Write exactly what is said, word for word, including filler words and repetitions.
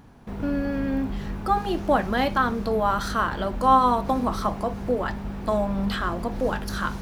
อืมก็มีปวดเมื่อยตามตัวค่ะแล้วก็ตรงหัวเข่าก็ปวดตรงเท้าก็ปวดค่ะ